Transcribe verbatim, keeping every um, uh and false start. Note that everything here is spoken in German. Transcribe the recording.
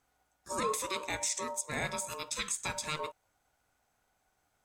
Grund für den Absturz war, dass eine Textdatei mit